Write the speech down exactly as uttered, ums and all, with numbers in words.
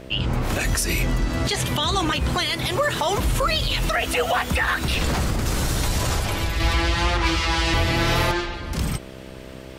Lexi. Just follow my plan and we're home free. Three, two, one, duck!